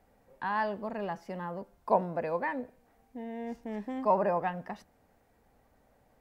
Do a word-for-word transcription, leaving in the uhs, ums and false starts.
algo relacionado con Breogán. Uh-huh. Cobreogán Castilla.